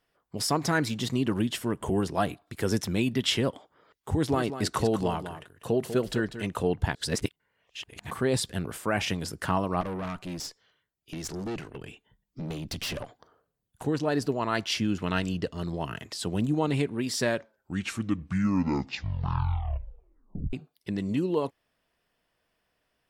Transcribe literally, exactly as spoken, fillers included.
Well, sometimes you just need to reach for a Coors Light because it's made to chill. Coors Light is cold lagered, cold filtered, and cold packed. Crisp and refreshing as the Colorado Rockies. It is literally made to chill. Coors Light is the one I choose when I need to unwind. So when you want to hit reset, reach for the beer that's in the new look